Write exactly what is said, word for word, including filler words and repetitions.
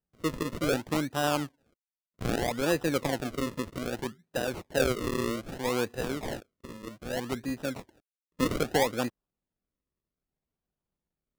fifty-two and ten pound. I'll be honest, they're not confident in fifty-two. I think that's terrible for it too. They have a good defense. Support them.